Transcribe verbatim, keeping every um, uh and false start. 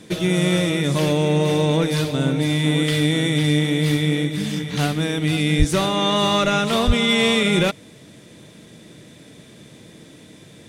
های منی همه میذارن و میرن